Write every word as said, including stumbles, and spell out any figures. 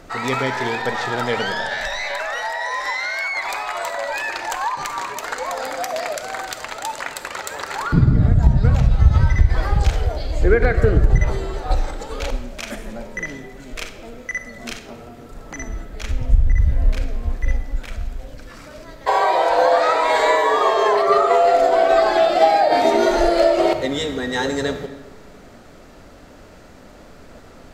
പുതിയ ബാച്ചിൽ പരിശീലനം നേടുന്നത്. എനിക്ക് ഞാനിങ്ങനെ